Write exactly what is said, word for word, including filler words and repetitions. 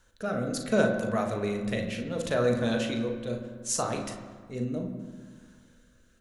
Clarence curbed the brotherly intention of telling her she looked a sight in them.